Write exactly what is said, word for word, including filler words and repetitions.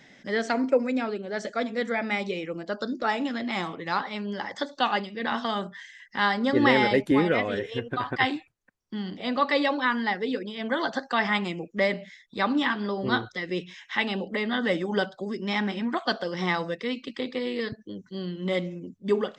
người ta sống chung với nhau thì người ta sẽ có những cái drama gì, rồi người ta tính toán như thế nào, thì đó em lại thích coi những cái đó hơn. À, nhưng Nhìn mà em là thấy chiến rồi thì em có cái ừ, em có cái giống anh là ví dụ như em rất là thích coi Hai Ngày Một Đêm, giống như anh luôn á. ừ. Tại vì Hai Ngày Một Đêm nó về du lịch của Việt Nam mà em rất là tự hào về cái cái cái cái, cái nền du lịch